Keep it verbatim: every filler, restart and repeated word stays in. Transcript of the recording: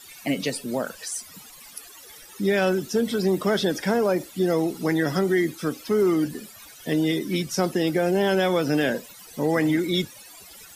and it just works? Yeah, it's an interesting question. It's kind of like, you know, when you're hungry for food and you eat something, you go, nah, that wasn't it. Or when you eat